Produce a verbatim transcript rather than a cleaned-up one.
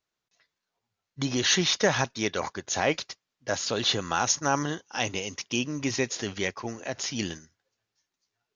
Die Geschichte hat jedoch gezeigt, dass solche Maßnahmen eine entgegengesetzte Wirkung erzielen.